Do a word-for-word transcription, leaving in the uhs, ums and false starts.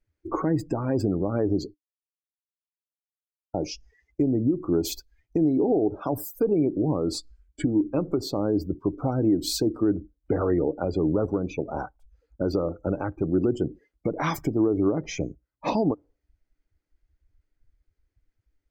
Christ dies and rises in the Eucharist. In the Old, how fitting it was to emphasize the propriety of sacred burial as a reverential act, as a, an act of religion. But after the resurrection, how much